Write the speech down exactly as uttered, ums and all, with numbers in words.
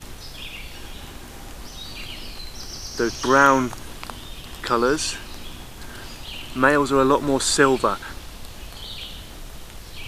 those brown colours. Males are a lot more silver.